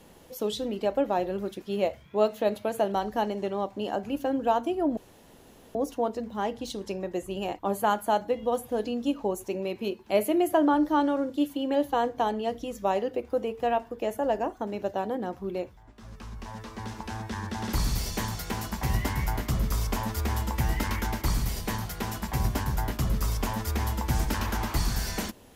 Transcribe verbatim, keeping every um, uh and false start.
Social media पर viral हो चुकी है। वर्क फ्रंट पर सलमान खान इन दिनों अपनी अगली फिल्म राधे के मोस्ट वांटेड भाई की शूटिंग में बिजी हैं और साथ साथ बिग बॉस थर्टीन की होस्टिंग में भी। ऐसे में सलमान खान और उनकी फीमेल फैन तानिया की इस वायरल पिक को देखकर आपको कैसा लगा, हमें बताना ना भूलें।